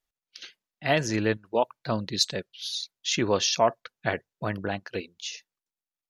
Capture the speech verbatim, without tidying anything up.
As Ellen walked down the steps, she was shot at point-blank range.